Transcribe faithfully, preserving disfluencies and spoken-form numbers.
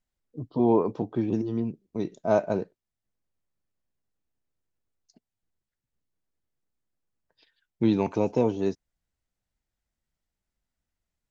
pour, pour que j'élimine. Oui, ah, allez. Oui, donc la Terre, j'ai